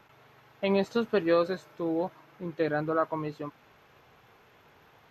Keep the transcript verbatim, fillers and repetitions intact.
En estos períodos estuvo integrando la Comisión Permanente de Educación.